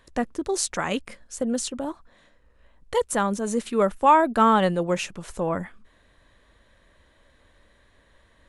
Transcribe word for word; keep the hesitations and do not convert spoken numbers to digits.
"Tactical strike?" said Mister Bell. "That sounds as if you were far gone in the worship of Thor."